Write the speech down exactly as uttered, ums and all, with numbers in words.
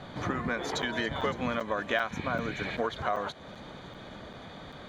improvements to the equivalent of our gas mileage and horsepower.